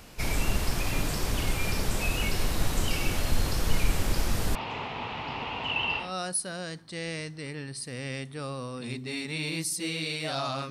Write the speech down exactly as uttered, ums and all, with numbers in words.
सच्चे दिल से जो इदरीसिया